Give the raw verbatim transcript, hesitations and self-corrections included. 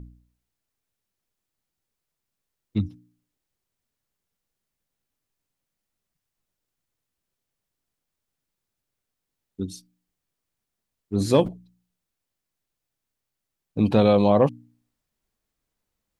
إمم. بس بالظبط. انت لا ما اعرفش.